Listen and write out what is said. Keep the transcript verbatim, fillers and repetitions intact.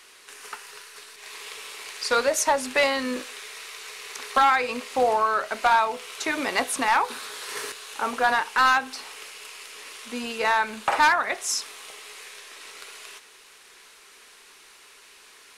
So this has been frying for about two minutes now. I'm gonna add the um, carrots.